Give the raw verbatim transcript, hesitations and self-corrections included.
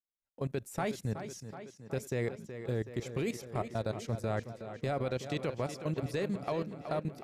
und bezeichnet, dass der äh, Gesprächspartner dann schon sagt, ja, aber da steht doch was, und im selben Abend